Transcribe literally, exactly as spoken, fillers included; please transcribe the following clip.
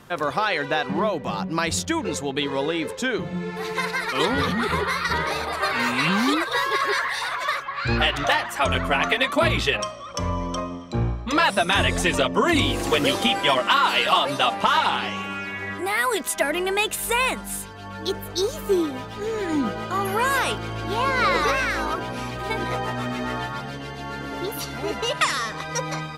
Ever hired that robot, my students will be relieved too. And that's how to crack an equation. Mathematics is a breeze when you keep your eye on the pie. Now it's starting to make sense. It's easy. Hmm, all right. Yeah. Wow. Yeah.